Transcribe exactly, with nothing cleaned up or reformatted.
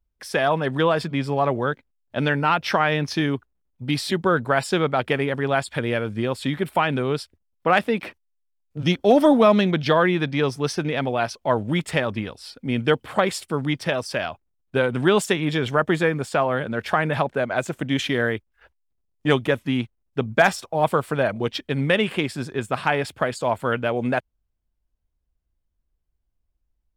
sale and they realize it needs a lot of work and they're not trying to be super aggressive about getting every last penny out of the deal. So you could find those. But I think the overwhelming majority of the deals listed in the M L S are retail deals. I mean, they're priced for retail sale. The, the real estate agent is representing the seller and they're trying to help them as a fiduciary, you know, get the, the best offer for them, which in many cases is the highest priced offer that will net